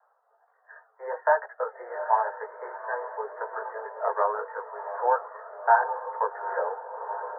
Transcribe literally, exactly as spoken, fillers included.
The effect of these modifications was to produce a relatively short, fast torpedo.